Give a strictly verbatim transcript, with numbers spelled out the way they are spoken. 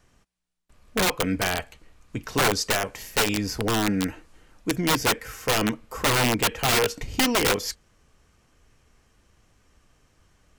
Welcome back. We closed out Phase one with music from Chrome guitarist Helios.